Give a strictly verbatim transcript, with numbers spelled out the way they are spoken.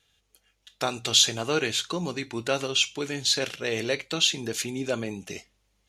Tanto senadores como diputados pueden ser reelectos indefinidamente.